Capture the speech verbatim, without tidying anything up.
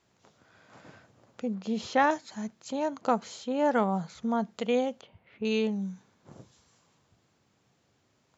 пятьдесят оттенков серого смотреть фильм